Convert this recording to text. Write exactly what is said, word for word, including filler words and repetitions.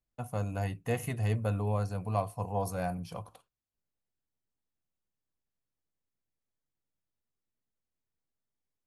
فاللي هيتاخد هيبقى اللي هو زي ما بيقولوا على الفرازة يعني مش أكتر.